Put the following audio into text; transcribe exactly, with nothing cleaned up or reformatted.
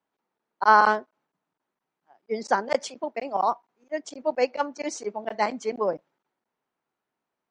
啊，願神咧賜福俾我，亦都賜福俾今朝侍奉嘅弟兄姊妹。